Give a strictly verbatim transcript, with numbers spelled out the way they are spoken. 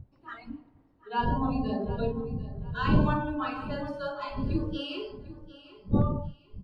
Radha Muridhan, but I want to myself, sir, thank you, A,